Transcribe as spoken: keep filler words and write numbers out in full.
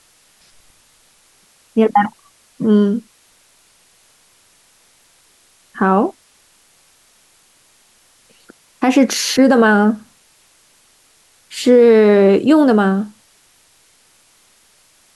你来，嗯，好，它是吃的吗？是用的吗？